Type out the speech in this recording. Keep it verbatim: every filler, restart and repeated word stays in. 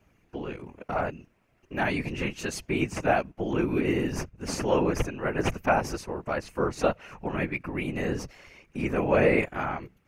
blue. Uh, now you can change the speed so that blue is the slowest and red is the fastest, or vice versa, or maybe green is. Either way, um,